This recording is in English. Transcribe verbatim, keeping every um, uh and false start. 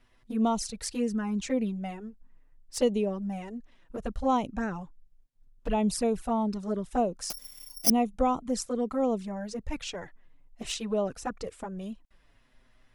"You must excuse my intruding, ma'am," said the old man, with a polite bow, "but I'm so fond of little folks, and I've brought this little girl of yours a picture, if she will accept it from me."